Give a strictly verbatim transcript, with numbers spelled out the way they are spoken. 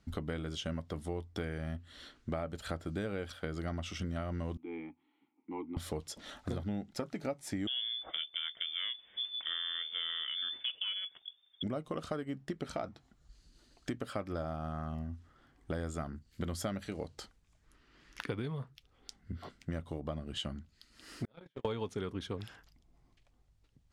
מקבל איזה שהם הטבות בתחילת הדרך, זה גם משהו שנהיה מאוד מאוד נפוץ. אז אנחנו קצת לקראת סיום. אולי כל אחד יגיד טיפ אחד, טיפ אחד ל... ליזם, בנושא המחירות. קדימה. מי הקורבן הראשון? נראה לי שרועי רוצה להיות ראשון.